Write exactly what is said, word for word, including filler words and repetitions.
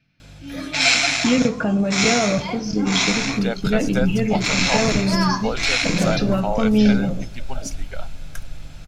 Iyirukanwa ry'aba bakozi rije rikurikira ibiheruka by'abayobozi batatu ba komine